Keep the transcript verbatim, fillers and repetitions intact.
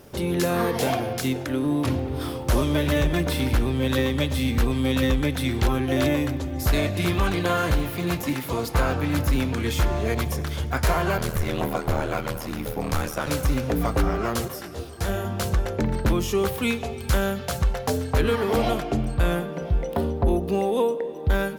Dilada, the blue. Omele meji, omele meji, omele meji wole. Say the money na infinity for stability. Mo le show anything. A calamity, mo fa calamity. For my sanity, mo fa calamity. Eh, go show free. Eh, hello, no, no. Eh, ogun owo. Eh.